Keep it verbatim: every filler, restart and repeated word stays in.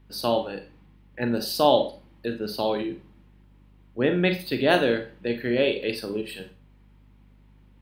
the solvent, and the salt is the solute. When mixed together, they create a solution.